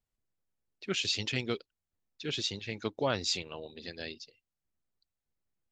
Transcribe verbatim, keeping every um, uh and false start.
就是形成一个，就是形成一个惯性了。我们现在已经，